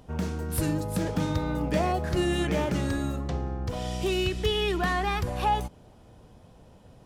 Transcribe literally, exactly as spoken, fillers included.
包んでくれる日々はね